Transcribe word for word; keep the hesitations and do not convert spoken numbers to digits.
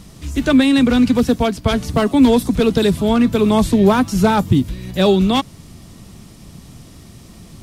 E também lembrando que você pode participar conosco pelo telefone, pelo nosso WhatsApp. É o nove